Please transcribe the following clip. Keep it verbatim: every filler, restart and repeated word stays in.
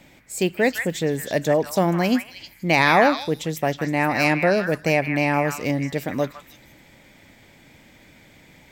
Secrets, which is adults only. Now, which is like the Now Amber, but they have nows in different look.